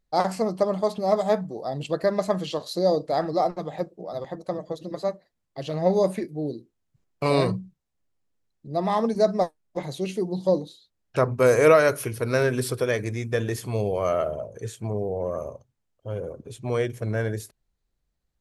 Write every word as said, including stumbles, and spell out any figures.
عكس من تامر حسني، انا بحبه، انا مش بتكلم مثلا في الشخصيه والتعامل، لا انا بحبه، انا بحب تامر حسني مثلا عشان هو في قبول، امم. فاهم؟ انما عمرو دياب ما بحسوش في قبول خالص. طب ايه رأيك في الفنان اللي لسه طالع جديد ده اللي اسمه آه اسمه آه آه، اسمه ايه الفنان اللي